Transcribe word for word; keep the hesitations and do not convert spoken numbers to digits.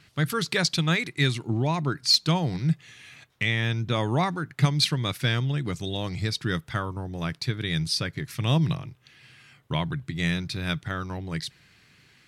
My first guest tonight is Robert Stone, and uh, Robert comes from a family with a long history of paranormal activity and psychic phenomenon. Robert began to have paranormal experiences